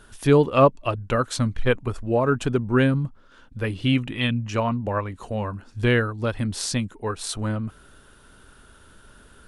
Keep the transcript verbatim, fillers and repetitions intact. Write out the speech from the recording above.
filled up a darksome pit with water to the brim. They heaved in John Barleycorn, there let him sink or swim.